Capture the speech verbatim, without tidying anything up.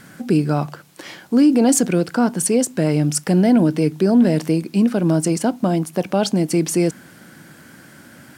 Rūpīgāk. Līga nesaprot, kā tas iespējams, ka nenotiek pilnvērtīga informācijas apmaiņas starp ārstniecības iestādēm.